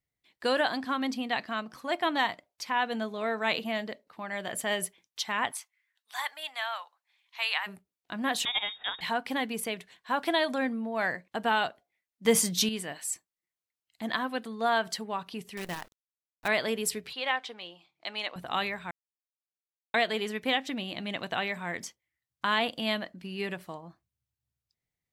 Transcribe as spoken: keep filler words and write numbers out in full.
Go to uncommon teen dot com, click on that tab in the lower right-hand corner that says chat. Let me know. Hey, I'm I'm not sure. How can I be saved? How can I learn more about this Jesus? And I would love to walk you through that. All right, ladies, repeat after me and mean it with all your heart. All right, ladies, repeat after me and mean it with all your heart. I am beautiful.